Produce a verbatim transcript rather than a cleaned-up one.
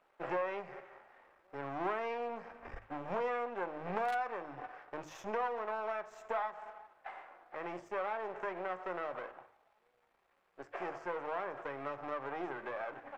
Today, the rain, and wind, and mud, and, and snow, and all that stuff. And he said, I didn't think nothing of it. This kid says, well, I didn't think nothing of it either, Dad.